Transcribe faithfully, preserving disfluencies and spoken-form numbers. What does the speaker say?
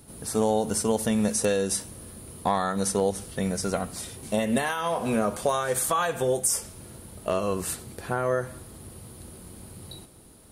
This little this little thing that says arm. This little thing that says arm. And now I'm going to apply five volts of power.